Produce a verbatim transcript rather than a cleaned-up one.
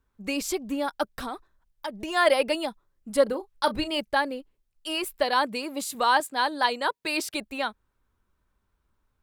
ਦਰਸ਼ਕ ਦੀਆਂ ਅੱਖਾਂ ਅੱਡੀਆਂ ਰਹਿ ਗਈਆਂ ਜਦੋਂ ਅਭਿਨੇਤਾ ਨੇ ਇਸ ਤਰ੍ਹਾਂ ਦੇ ਵਿਸ਼ਵਾਸ ਨਾਲ ਲਾਈਨਾਂ ਪੇਸ਼ ਕੀਤੀਆਂ।